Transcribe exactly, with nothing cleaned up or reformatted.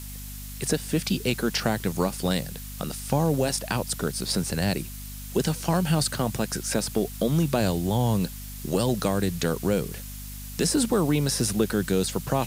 It's a fifty acre tract of rough land on the far west outskirts of Cincinnati, with a farmhouse complex accessible only by a long, well-guarded dirt road. This is where Remus's Liquor goes for profit.